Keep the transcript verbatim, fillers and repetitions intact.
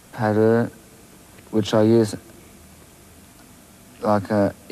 pattern which I use like a